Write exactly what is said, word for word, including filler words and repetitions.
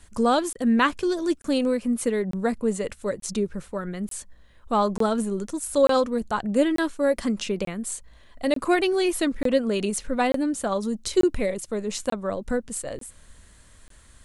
Gloves immaculately clean were considered requisite for its due performance, while gloves a little soiled were thought good enough for a country dance, and accordingly some prudent ladies provided themselves with two pairs for their several purposes.